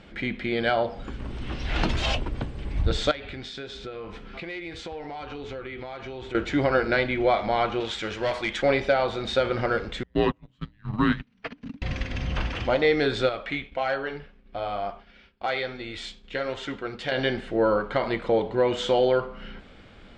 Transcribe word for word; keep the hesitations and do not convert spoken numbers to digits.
P P and L. The site consists of Canadian Solar modules, R D modules. They're two hundred ninety watt modules. There's roughly twenty thousand seven hundred two modules in your rig. My name is uh, Pete Byron. Uh, I am the General Superintendent for a company called Grow Solar.